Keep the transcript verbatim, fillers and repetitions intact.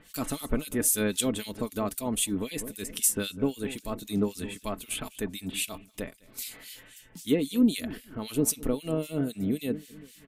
Cațava pe net este george motovlog punct com și vă este deschisă douăzeci și patru din douăzeci și patru, șapte din șapte. E iunie, am ajuns împreună în iunie